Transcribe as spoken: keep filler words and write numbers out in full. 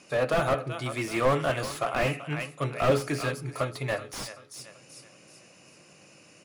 Später hatten die Vision eines vereinten und ausgesöhnten Kontinents.